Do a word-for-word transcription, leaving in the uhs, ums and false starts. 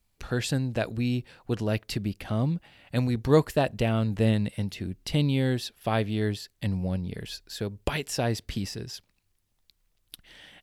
person that we would like to become. And we broke that down then into ten years, five years, and one years. So bite-sized pieces.